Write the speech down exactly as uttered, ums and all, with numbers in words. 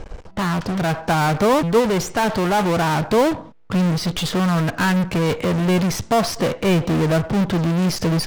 trattato, dove è stato lavorato, quindi se ci sono anche le risposte etiche dal punto di vista di